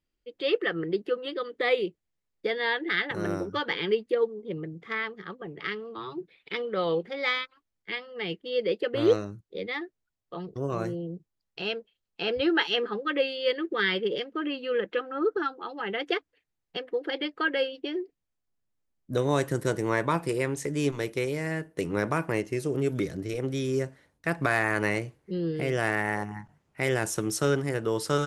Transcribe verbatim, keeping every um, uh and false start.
Đi trip là mình đi chung với công ty, cho nên hả là à. mình cũng có bạn đi chung thì mình tham khảo, mình ăn món ăn đồ Thái Lan, ăn này kia để cho biết à. vậy đó. Còn đúng rồi. em em nếu mà em không có đi nước ngoài thì em có đi du lịch trong nước không? Ở ngoài đó chắc em cũng phải đi, có đi chứ. Đúng rồi, thường thường thì ngoài Bắc thì em sẽ đi mấy cái tỉnh ngoài Bắc này, thí dụ như biển thì em đi Cát Bà này, ừ. hay là hay là Sầm Sơn hay là Đồ Sơn